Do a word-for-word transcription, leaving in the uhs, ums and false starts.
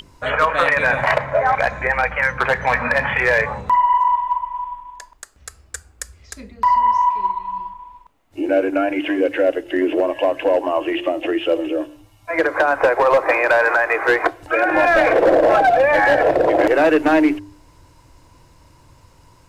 Hey, don't say that. God damn, I can't even protect my N C A. This video is so scary. United ninety-three, that traffic for you is one o'clock, twelve miles eastbound three seven zero. Negative contact, we're looking, United ninety-three. United ninety-three.